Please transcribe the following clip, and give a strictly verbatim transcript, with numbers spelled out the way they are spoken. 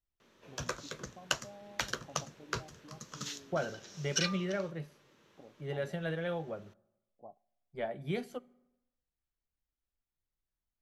cuatro. De pre-militar hago tres. Y de elevación lateral hago cuatro. cuatro. Ya, y eso